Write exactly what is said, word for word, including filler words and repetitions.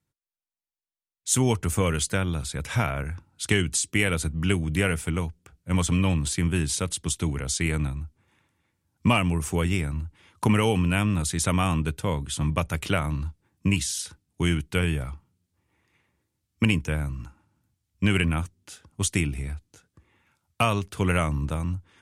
Svårt att föreställa sig att här ska utspelas ett blodigare förlopp än vad som någonsin visats på stora scenen. Marmorfoajén kommer att omnämnas i samma andetag som Bataclan, Nice och Utöja. Men inte än. Nu är det natt och stillhet. Allt håller andan